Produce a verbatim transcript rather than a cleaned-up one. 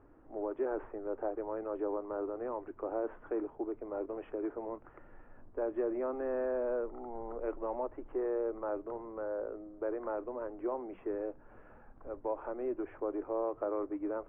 مواجه هستیم و تحریم‌های ناجوانمردانه آمریکا هست، خیلی خوبه که مردم شریفمون در جریان اقداماتی که مردم برای مردم انجام میشه با همه دشواری‌ها قرار بگیرن.